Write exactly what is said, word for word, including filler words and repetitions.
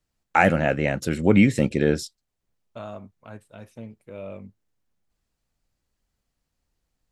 I don't have the answers. What do you think it is? Um, I I think um,